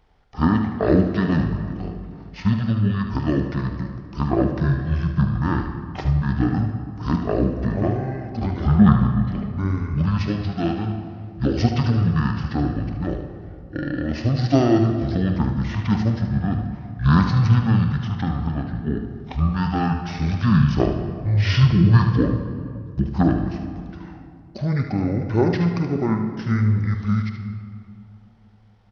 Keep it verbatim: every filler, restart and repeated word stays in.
백 아홉 개가 있습니다. 세계 종목이 백 아홉 개이기 때문에 금메달은 백 아홉 개가 그냥 걸려있는 거죠. 우리 선수단은 여섯 개 종목에 출전하거든요. 어, 선수단이 구성은 되는데 실제 선수들은 육십삼 명이 출전을 해가지고 금메달 두 개 이상 십오 위권 목표로 하고 있습니다. 그러니까요. 대한체육회가 밝힌 이 베이징